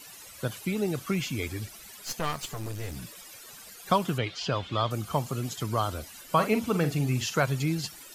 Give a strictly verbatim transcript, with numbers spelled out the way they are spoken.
that feeling appreciated starts from within. Cultivate self-love and confidence to Radha. By implementing these strategies,